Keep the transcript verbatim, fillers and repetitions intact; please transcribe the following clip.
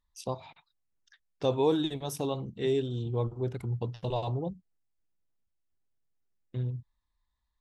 صح. طب قول لي مثلا ايه ال- وجبتك المفضلة عموما؟ مم.